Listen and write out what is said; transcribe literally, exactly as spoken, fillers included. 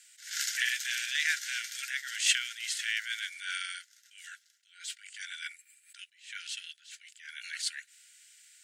And uh, they had uh, one heck of a show in East Haven and uh, over last weekend, and then there'll be shows all this weekend and next week.